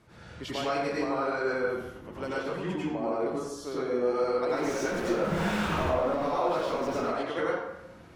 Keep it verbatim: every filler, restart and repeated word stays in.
Geschweige denn mal äh, vielleicht auf YouTube mal kurz äh, reingesetzt. Aber dann war auch schon, das ist eine Einstellung.